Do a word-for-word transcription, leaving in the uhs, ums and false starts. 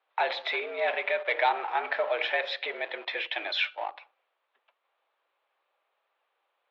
Als Zehnjährige begann Anke Olszewski mit dem Tischtennissport.